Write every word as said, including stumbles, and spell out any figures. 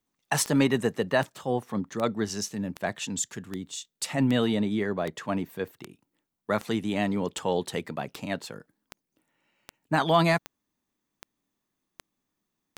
estimated that the death toll from drug-resistant infections could reach ten million a year by twenty fifty, roughly the annual toll taken by cancer. Not long after